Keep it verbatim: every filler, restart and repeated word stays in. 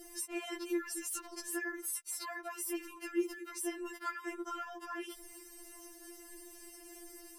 Stay and irresistible desserts. Start by saving thirty-three percent with Prime Bottle Party.